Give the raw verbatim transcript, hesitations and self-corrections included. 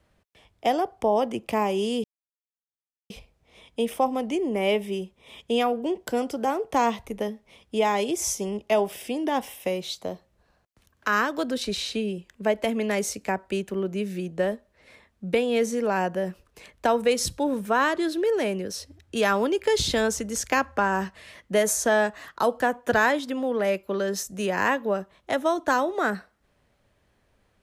Ela pode cair em forma de neve em algum canto da Antártida, e aí sim é o fim da festa. A água do xixi vai terminar esse capítulo de vida bem exilada, talvez por vários milênios, e a única chance de escapar dessa alcatraz de moléculas de água é voltar ao mar.